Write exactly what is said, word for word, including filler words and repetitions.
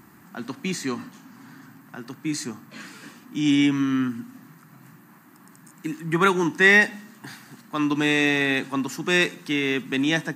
Alto Hospicio. Alto Hospicio. Y, y yo pregunté, cuando, me, cuando supe que venía esta